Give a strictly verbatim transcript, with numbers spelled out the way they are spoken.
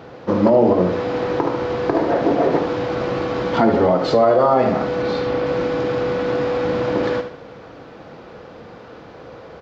molar hydroxide ions.